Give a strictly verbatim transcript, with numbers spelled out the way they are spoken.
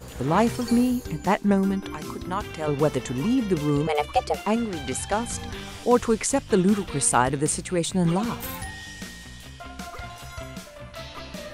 For the life of me, at that moment, I could not tell whether to leave the room in a fit of angry disgust or to accept the ludicrous side of the situation and laugh.